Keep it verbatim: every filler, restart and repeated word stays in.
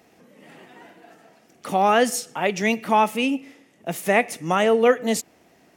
Cause, I drink coffee. Effect, my alertness.